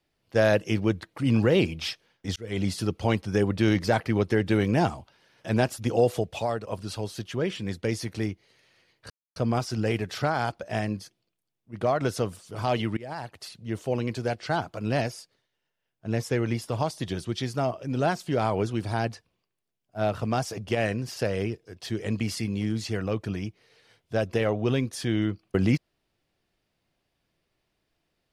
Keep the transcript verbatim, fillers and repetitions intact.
that it would enrage Israelis to the point that they would do exactly what they're doing now. And that's the awful part of this whole situation, is basically Hamas laid a trap, and regardless of how you react, you're falling into that trap unless unless they release the hostages, which is now, in the last few hours, we've had uh, Hamas again say to N B C News here locally that they are willing to release